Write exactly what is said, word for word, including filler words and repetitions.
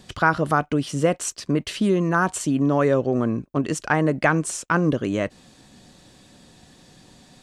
Sprache war durchsetzt mit vielen Nazi-Neuerungen und ist eine ganz andere jetzt.